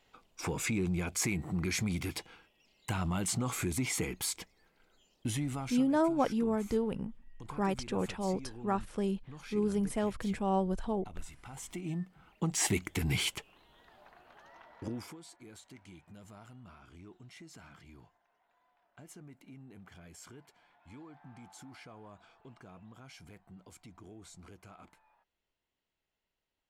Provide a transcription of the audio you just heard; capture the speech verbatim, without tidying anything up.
vor vielen Jahrzehnten geschmiedet, damals noch für sich selbst. Sie war schon You know what you are doing, cried George Holt, roughly, losing self-control with hope. Aber sie passte ihm und zwickte nicht. Rufus' erste Gegner waren Mario und Cesario. Als er mit ihnen im Kreis ritt, johlten die Zuschauer und gaben rasch Wetten auf die großen Ritter ab.